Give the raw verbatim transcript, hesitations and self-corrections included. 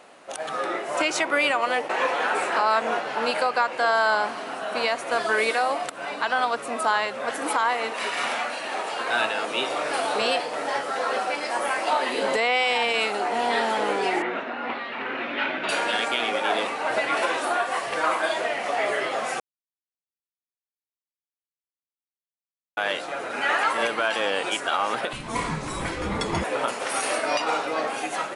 Taste your burrito. I want to. Um, Nico got the Fiesta burrito. I don't know what's inside. What's inside? I don't know. Meat. Meat. Dang. Mm. I can't even eat it. Alright, we're about to eat the omelet.